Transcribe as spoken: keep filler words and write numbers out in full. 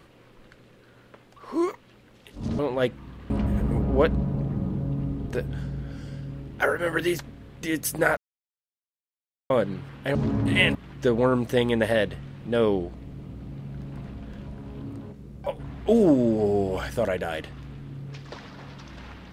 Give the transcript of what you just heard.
I don't like... What? The... I remember these... It's not... fun. And the worm thing in the head. No. Oh, ooh, I thought I died.